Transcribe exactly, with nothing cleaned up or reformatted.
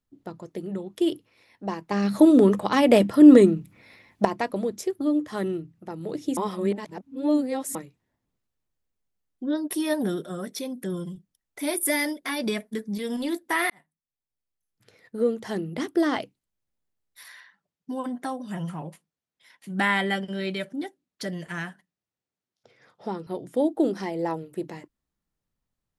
và có tính đố kỵ. Bà ta không muốn có ai đẹp hơn mình. Bà ta có một chiếc gương thần và mỗi khi hơi bà ta ngơ ngheo sỏi. Gương kia ngự ở trên tường, thế gian ai đẹp được dường như ta? Gương thần đáp lại. Muôn tâu hoàng hậu, bà là người đẹp nhất trần ạ. À. Hoàng hậu vô cùng hài lòng vì bà